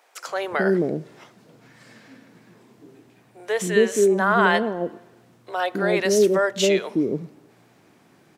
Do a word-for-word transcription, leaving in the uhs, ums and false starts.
Disclaimer. Disclaimer. This, this is, is not, not my greatest, my greatest virtue. virtue.